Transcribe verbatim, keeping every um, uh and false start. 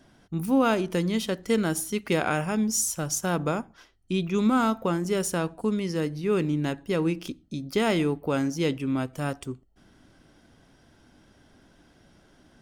Mvua itanyesha tena siku ya Alhamisi saa saba, Ijumaa kuanzia saa kumi za jioni na pia wiki ijayo kuanzia Jumatatu.